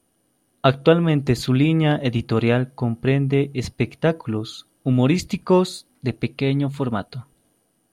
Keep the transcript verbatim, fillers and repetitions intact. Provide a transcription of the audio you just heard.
Actualmente su línea editorial comprende espectáculos humorísticos de pequeño formato.